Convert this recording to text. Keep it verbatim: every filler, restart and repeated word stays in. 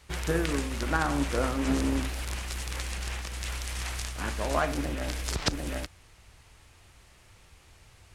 to the mountains. That's all I can think of.